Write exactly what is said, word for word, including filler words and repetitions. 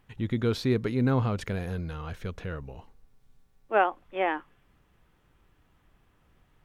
you could go see it, but you know how it's going to end now. I feel terrible. Well, yeah.